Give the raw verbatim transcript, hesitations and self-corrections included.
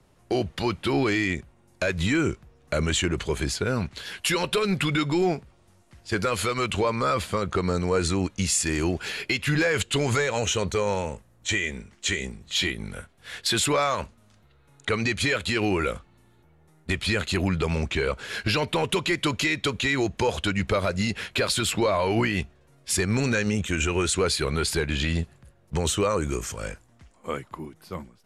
au poteau et adieu à monsieur le professeur. Tu entonnes tout de go. C'est un fameux trois-mâts fin comme un oiseau hissé haut. Et tu lèves ton verre en chantant chin, chin, chin. Ce soir, comme des pierres qui roulent. Des pierres qui roulent dans mon cœur. J'entends toquer, toquer, toquer aux portes du paradis. Car ce soir, oui, c'est mon ami que je reçois sur Nostalgie. Bonsoir Hugo Frey. Oh, écoute, ça...